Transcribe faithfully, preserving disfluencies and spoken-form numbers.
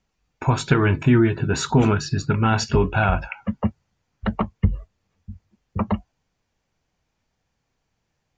Posterior inferior to the squamous is the mastode part.